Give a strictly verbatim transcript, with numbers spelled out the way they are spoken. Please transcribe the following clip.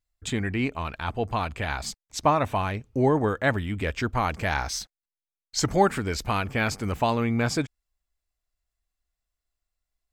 Opportunity on Apple Podcasts, Spotify, or wherever you get your podcasts. Support for this podcast and the following message